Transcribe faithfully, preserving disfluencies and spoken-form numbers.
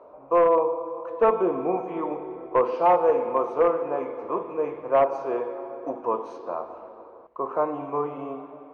Bo kto by mówił o szarej, mozolnej, trudnej pracy u podstaw? Kochani moi,